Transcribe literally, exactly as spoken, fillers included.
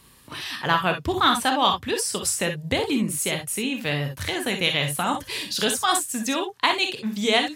Alors, pour en savoir plus sur cette belle initiative euh, très intéressante, je reçois en studio Annick Viel,